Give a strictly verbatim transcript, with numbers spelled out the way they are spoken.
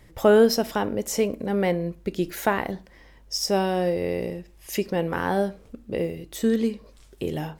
prøvede sig frem med ting, når man begik fejl, så øh, fik man meget øh, tydelig eller